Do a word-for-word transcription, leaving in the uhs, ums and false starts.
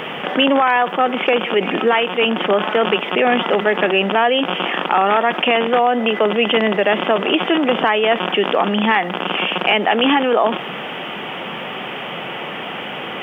Meanwhile, cloudy skies with light rains will still be experienced over Cagayan Valley, Aurora, Quezon, Bicol region, and the rest of eastern Visayas due to amihan. And amihan will also